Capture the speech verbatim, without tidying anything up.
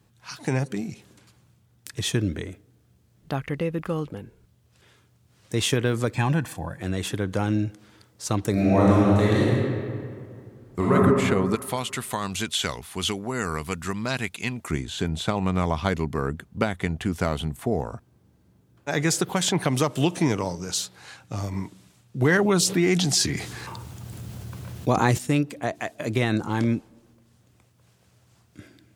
How can that be? It shouldn't be. Doctor David Goldman. They should have accounted for it, and they should have done something more than what they did. The records show that Foster Farms itself was aware of a dramatic increase in Salmonella Heidelberg back in two thousand four. I guess the question comes up looking at all this. Um, where was the agency? Well, I think, I, I, again, I'm